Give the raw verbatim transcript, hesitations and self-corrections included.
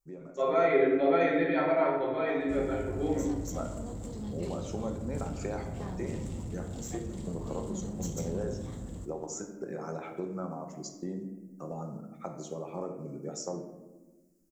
القبائل القبائل الليبيا عباره عن قبائل ليبيا ما فيهاش حكومه. ومقسومه بنلعب فيها حكومتين، يعني حكومتين ديمقراطيه وحكومه بنغازي. لو بصيت على حدودنا مع فلسطين طبعا حدث ولا حرج من اللي بيحصل.